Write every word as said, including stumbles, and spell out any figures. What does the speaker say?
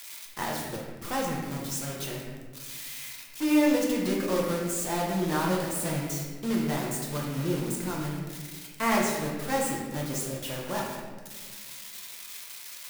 As for the present legislature, here Mister Dick Overend sadly nodded assent in advance to what he knew was coming. As for the present legislature, well,